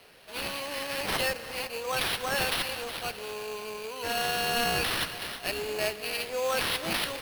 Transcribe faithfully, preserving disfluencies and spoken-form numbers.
من شر الوسواس الخناس الذي يوسوس